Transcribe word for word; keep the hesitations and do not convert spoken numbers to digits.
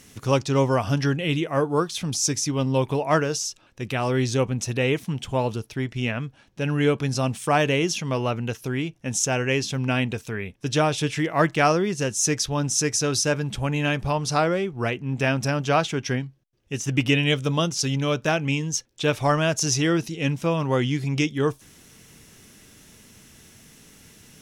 We've collected over one hundred eighty artworks from sixty-one local artists. The gallery is open today from twelve to three p.m., then reopens on Fridays from eleven to three and Saturdays from nine to three. The Joshua Tree Art Gallery is at six one six oh seven twenty-nine Palms Highway, right in downtown Joshua Tree. It's the beginning of the month, so you know what that means. Jeff Harmatz is here with the info on where you can get your